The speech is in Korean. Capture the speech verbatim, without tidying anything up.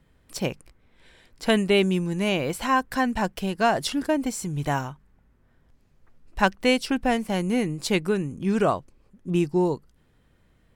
책 전대미문의 사악한 박해가 출간됐습니다. 박대 출판사는 최근 유럽, 미국,